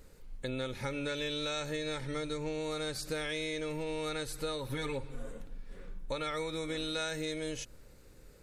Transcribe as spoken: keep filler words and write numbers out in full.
إن الحمد لله نحمده ونستعينه ونستغفره ونعوذ بالله من شر